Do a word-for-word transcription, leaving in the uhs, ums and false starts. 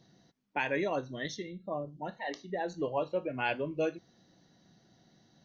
برای آزمایش این کار ما ترکیبی از لغات را به مردم دادیم